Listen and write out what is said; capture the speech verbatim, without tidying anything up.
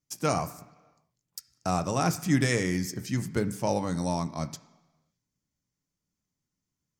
stuff. Uh, the last few days, if you've been following along on